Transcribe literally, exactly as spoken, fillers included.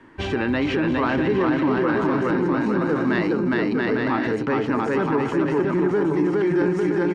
To the nation, blind video conference of May, May, May, participation of several university students.